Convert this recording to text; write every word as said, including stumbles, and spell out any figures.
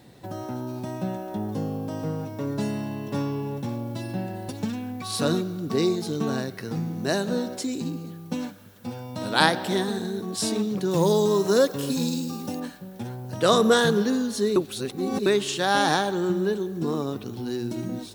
Some days are like a melody, but I can't seem to hold the key. I don't mind losing, wish I had a little more to lose.